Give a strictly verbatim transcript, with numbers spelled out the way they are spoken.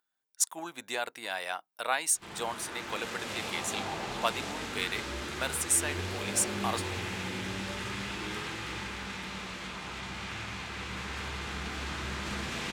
School വിദ്യാർത്ഥിയായ rice ജോൺസിനെ കൊലപ്പെടുത്തിയ കേസിൽ പതിമൂന്ന് പേരെ മെർസിസൈഡ് പോലീസ് അറസ്റ്റ് ചെയ്തു.